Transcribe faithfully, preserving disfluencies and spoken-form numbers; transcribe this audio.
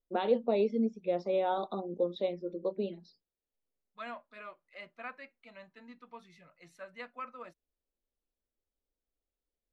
varios países ni siquiera se ha llegado a un consenso. ¿Tú qué opinas? Bueno, pero eh, espérate que no entendí tu posición. ¿Estás de acuerdo o